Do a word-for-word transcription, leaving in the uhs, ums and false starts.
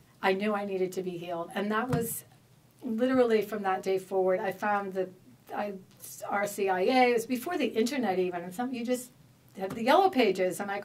I knew I needed to be healed. And that was literally from that day forward. I found that I, R C I A, it was before the internet even, and some, you just had the yellow pages, and I